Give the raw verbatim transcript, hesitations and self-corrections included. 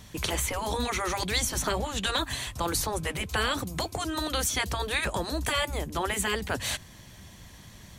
est classé orange aujourd'hui, ce sera rouge demain dans le sens des départs. Beaucoup de monde aussi attendu en montagne, dans les Alpes.